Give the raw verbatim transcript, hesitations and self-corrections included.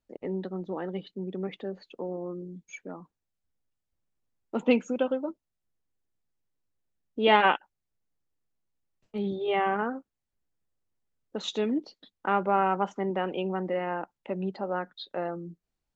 innen drin so einrichten, wie du möchtest. Und ja. Was denkst du darüber? Ja, ja, das stimmt. Aber was, wenn dann irgendwann der Vermieter sagt, ähm